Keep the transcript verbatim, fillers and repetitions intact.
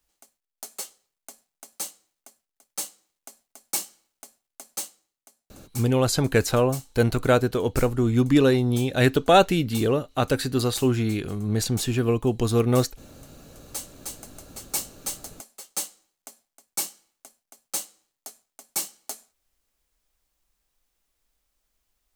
Minule jsem kecal, tentokrát je to opravdu jubilejní a je to pátý díl a tak si to zaslouží, myslím si, že velkou pozornost.